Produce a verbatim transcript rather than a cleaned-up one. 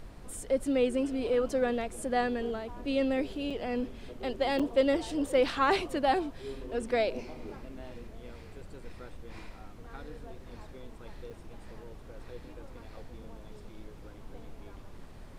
It's, it's amazing to be able to run next to them and like be in their heat and, and then finish and say hi to them. It was great. And then, you know, just as a freshman, um, how does an experience like this against the world's best, how do you think that's going to help you in the next few years running for U P?